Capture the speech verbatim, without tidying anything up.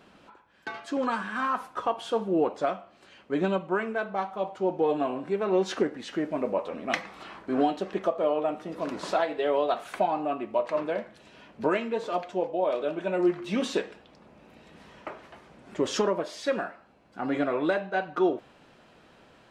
two and a half cups of water. We're going to bring that back up to a boil now and give it a little scrapey scrape on the bottom, you know. We want to pick up all that thing on the side there, all that fond on the bottom there. Bring this up to a boil. Then we're going to reduce it to a sort of a simmer. And we're going to let that go.